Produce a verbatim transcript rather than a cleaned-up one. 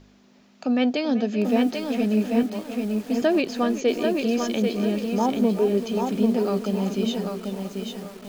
Commenting on the revamped training framework, Mister Ritz once said it gives engineers more mobility within the organisation.